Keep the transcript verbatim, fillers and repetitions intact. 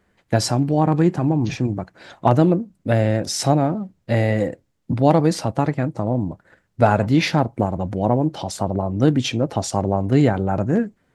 Ya sen bu arabayı, tamam mı? Şimdi bak, adamın e, sana e, bu arabayı satarken, tamam mı, verdiği şartlarda bu arabanın tasarlandığı biçimde, tasarlandığı yerlerde